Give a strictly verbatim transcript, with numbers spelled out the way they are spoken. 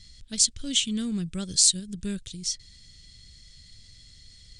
I suppose you know my brothers, sir, the Berkeleys.